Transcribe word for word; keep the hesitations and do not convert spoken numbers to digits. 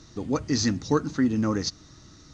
But what is important for you to notice